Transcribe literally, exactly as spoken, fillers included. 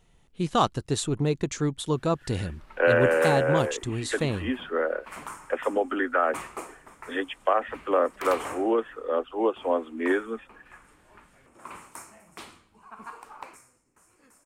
He thought that this would make the troops look up to him and would add much to his fame. Disso, é, essa mobilidade. A gente passa pela, pelas ruas, as ruas são as mesmas.